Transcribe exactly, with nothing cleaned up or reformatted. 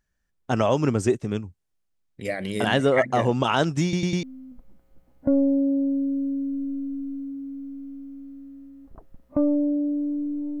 انا عمري ما زهقت منهم. يعني انا دي عايز أ... حاجه. هم عندي.